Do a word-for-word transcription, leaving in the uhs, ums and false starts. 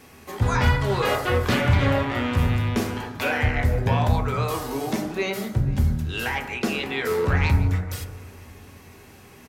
Blackwater rolling like in Iraq.